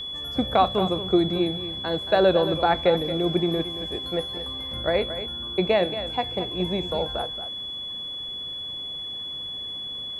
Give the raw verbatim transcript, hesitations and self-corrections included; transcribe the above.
two cartons of codeine and sell it on the back end and nobody notices it's missing, right? Again, tech can easily solve that.